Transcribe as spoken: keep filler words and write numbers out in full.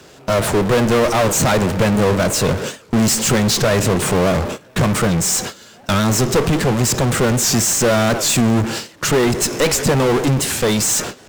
uh, for Brendel. Outside of Brendel, that's a really strange title for a conference. Uh, the topic of this conference is uh, to create external interface